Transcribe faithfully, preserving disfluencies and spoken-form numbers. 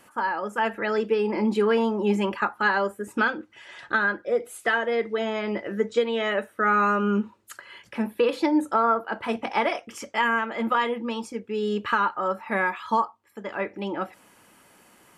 files. I've really been enjoying using cut files this month. Um, it started when Virginia from Confessions of a Paper Addict um, invited me to be part of her hop for the opening of